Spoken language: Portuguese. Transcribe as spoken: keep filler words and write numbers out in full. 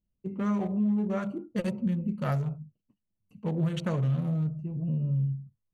ir para algum lugar aqui perto mesmo de casa, tipo algum restaurante, algum,